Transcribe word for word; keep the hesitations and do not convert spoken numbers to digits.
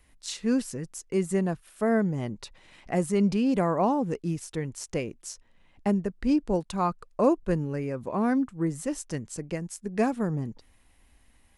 Massachusetts is in a ferment, as indeed are all the eastern states, and the people talk openly of armed resistance against the government.